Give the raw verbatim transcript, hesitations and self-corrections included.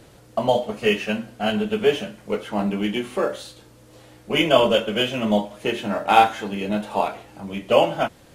a multiplication and a division. Which one do we do first? We know that division and multiplication are actually in a tie, and we don't have